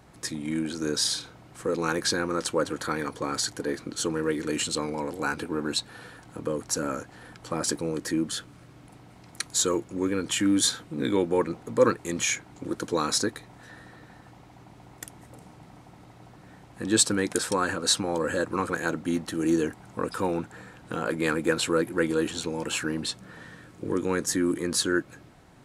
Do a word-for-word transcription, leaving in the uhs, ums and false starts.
to use this for Atlantic salmon. That's why they're tying on plastic today. So many regulations on a lot of Atlantic rivers about uh, plastic only tubes. So we're going to choose, I'm going to go about an, about an inch with the plastic. And just to make this fly have a smaller head, we're not going to add a bead to it either, or a cone, uh, again against reg regulations in a lot of streams. We're going to insert